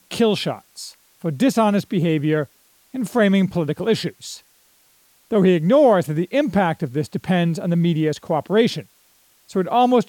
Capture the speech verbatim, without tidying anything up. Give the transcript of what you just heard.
kill shots for dishonest behavior in framing political issues, though he ignores that the impact of this depends on the media's cooperation, so it almost